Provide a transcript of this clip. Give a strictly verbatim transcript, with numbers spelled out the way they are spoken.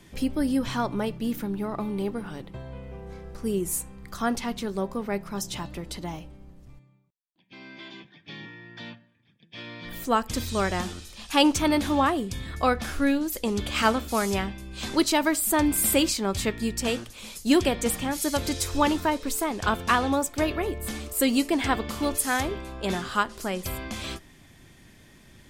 People you help might be from your own neighborhood. Please, contact your local Red Cross chapter today. Flock to Florida, hang ten in Hawaii, or cruise in California. Whichever sensational trip you take, you'll get discounts of up to twenty-five percent off Alamo's great rates, so you can have a cool time in a hot place.